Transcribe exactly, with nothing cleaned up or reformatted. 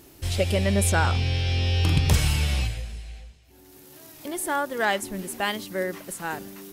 Chicken in asal. In asal derives from the Spanish verb asar,